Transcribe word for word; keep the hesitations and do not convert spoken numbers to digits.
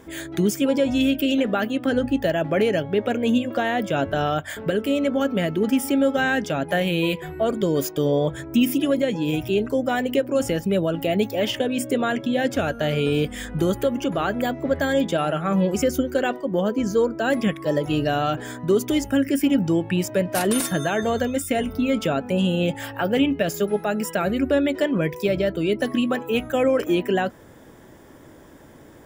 दूसरी वजह ये है कि इन्हें बाकी फलों की तरह बड़े रकबे पर नहीं उगाया जाता, बल्कि इन्हें बहुत महदूद हिस्से में उगाया जाता है। और दोस्तों तीसरी वजह ये है कि इनको उगाने के प्रोसेस में वोल्केनिक ऐश का भी इस्तेमाल किया जाता है। दोस्तों जो बात मैं आपको बताने जा रहा हूँ इसे सुनकर आपको बहुत ही जोरदार झटका लगेगा। दोस्तों इस फल के सिर्फ दो पीस पैंतालीस हजार डॉलर में सेल किए जाते हैं। अगर इन पैसों को पाकिस्तानी रुपए में कन्वर्ट किया जाए तो ये तकरीबन एक करोड़ एक लाख